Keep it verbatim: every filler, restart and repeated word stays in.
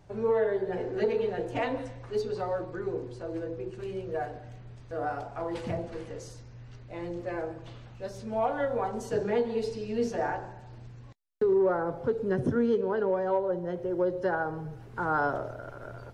We were in a, living in a tent. This was our room, so we would be cleaning the, the, uh, our tent with this. And um, the smaller ones, the men used to use that to uh, put in a three-in-one oil, and then they would um, uh,